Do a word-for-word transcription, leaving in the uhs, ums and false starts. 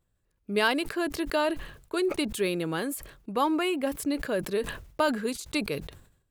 میانہِ خٲطرٕ کر کُنہِ تہِ ٹرینہِ منز بمبئی گژھنہٕ خٲطرٕ پگہۭچ ٹکٹ۔